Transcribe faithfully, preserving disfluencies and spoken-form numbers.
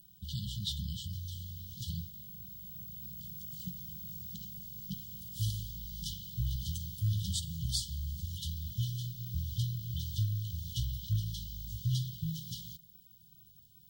Intelligence Commission. Okay.